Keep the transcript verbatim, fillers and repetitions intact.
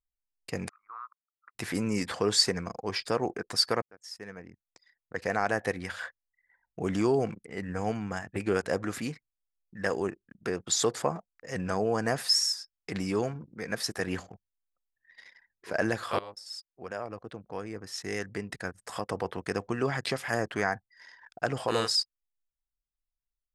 كان في يوم متفقين يدخلوا السينما واشتروا التذكرة بتاعت السينما دي، فكان عليها تاريخ. واليوم اللي هم رجعوا يتقابلوا فيه لقوا ب- بالصدفة إن هو نفس اليوم بنفس تاريخه. فقال لك اه. خلاص، ولقوا علاقتهم قوية، بس هي البنت كانت اتخطبت وكده، كل واحد شاف حياته يعني. قالوا مم. خلاص